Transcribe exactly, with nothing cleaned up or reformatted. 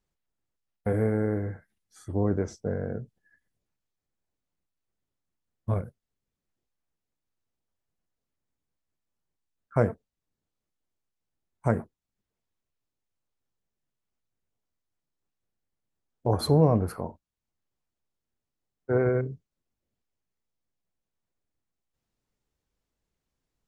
ええ、すごいですね。はい。はい。はい。あ、そうなんですか。ええ、